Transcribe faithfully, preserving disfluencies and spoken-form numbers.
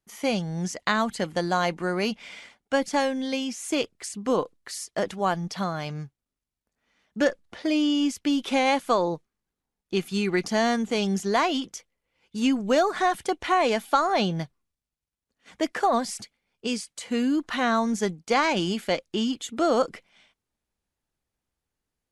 things out of the library, but only six books at one time. But please be careful. If you return things late, you will have to pay a fine. The cost is two pounds a day for each book